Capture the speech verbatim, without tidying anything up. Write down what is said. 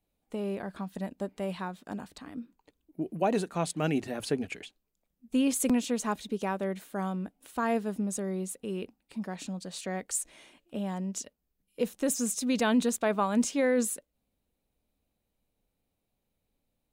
they are confident that they have enough time. Why does it cost money to have signatures? These signatures have to be gathered from five of Missouri's eight congressional districts. And if this was to be done just by volunteers,